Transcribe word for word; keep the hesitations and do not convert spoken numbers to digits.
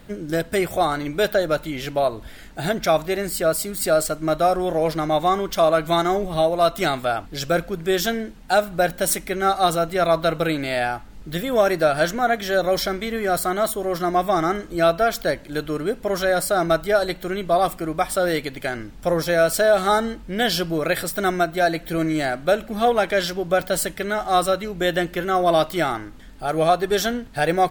لی پی خوانین به تایبەتی جبال هەن چاودێرین سیاسی و سیاستمەدار و ڕۆژنامەوان و چالاکوانە و هاوڵاتیان و ژبەر کو دبێژن ئەف بەرتەسکردنا ئازادیە ڕادەربڕینەیە. دوی واریدا هەژمارێک ji ڕەوشەنبیر و یاساناس و ڕۆژنامەوانان یادداشتێک لە دووربێ پرۆژە یاسا مەدیا ئەلکترۆنی بەڵاو کرد و بەحسا وەیەکی دکەن. پرۆژە یاسایە هان نە ji بۆ ڕێخستنە مەدیا ئەلکترۆنیە بەلکو هەوڵەکە ji بۆ بەرتەسکردنا ئازادی و بێدەنگکردنا وڵاتیان. هەروەها دەبێژن هەرێما